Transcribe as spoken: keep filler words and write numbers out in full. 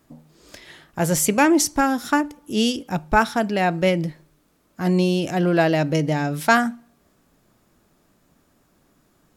אז הסיבה מספר אחת היא הפחד לאבד. אני עלולה לאבד אהבה,